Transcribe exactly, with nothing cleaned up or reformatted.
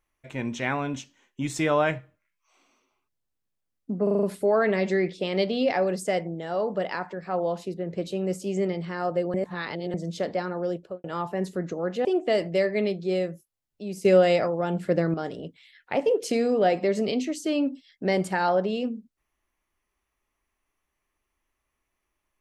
can challenge U C L A? Before Nigeri Kennedy, I would have said no, but after how well she's been pitching this season and how they went and and shut down a really potent offense for Georgia, I think that they're going to give U C L A a run for their money. I think too, like there's an interesting mentality